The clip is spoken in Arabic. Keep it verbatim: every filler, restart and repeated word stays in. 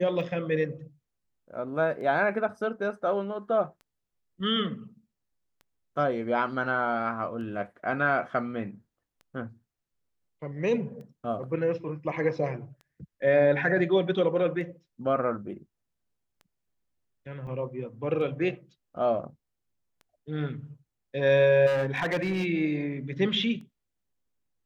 يلا خمن انت. والله يعني انا كده خسرت يا اسطى اول نقطة. امم طيب يا عم انا هقول لك انا خمنت. ها. خمنت. اه. ربنا يستر تطلع حاجه سهله. آه الحاجه دي جوه البيت ولا بره البيت؟ بره البيت. يا نهار ابيض، بره البيت. اه. امم آه الحاجه دي بتمشي؟